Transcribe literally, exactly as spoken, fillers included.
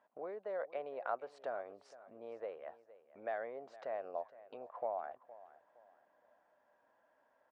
"Were there any other stones near there?" Marion Stanlock inquired.